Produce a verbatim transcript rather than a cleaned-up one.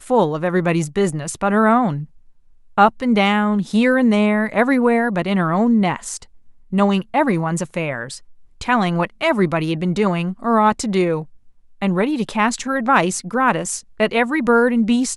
full of everybody's business but her own. Up and down, here and there, everywhere but in her own nest, knowing everyone's affairs, telling what everybody had been doing or ought to do, and ready to cast her advice gratis at every bird and beast